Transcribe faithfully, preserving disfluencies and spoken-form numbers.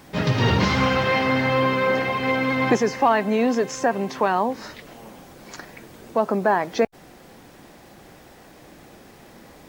This is five News. It's seven twelve. Welcome back.